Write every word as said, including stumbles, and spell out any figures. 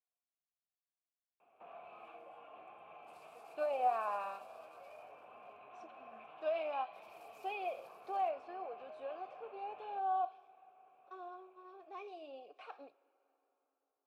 对呀。是对呀，所以对，所以我就觉得特别的，嗯，难以看